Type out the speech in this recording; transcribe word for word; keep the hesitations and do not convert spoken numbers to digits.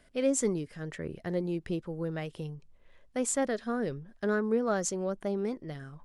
It is a new country and a new people we're making. They said at home, and I'm realizing what they meant now.